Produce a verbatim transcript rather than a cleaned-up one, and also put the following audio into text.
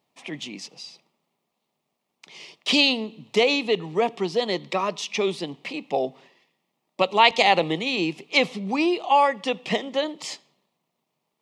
after Jesus. King David represented God's chosen people, but like Adam and Eve, if we are dependent